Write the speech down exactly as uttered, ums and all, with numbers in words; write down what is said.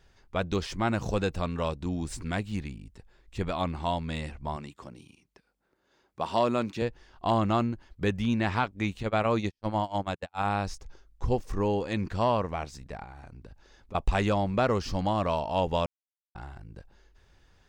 و دشمن خودتان را دوست مگیرید که به آنها مهربانی کنید. و حالان که آنان به دین حقی که برای شما آمده است کفر و انکار ورزیده اند و پیامبر و شما را آواره اند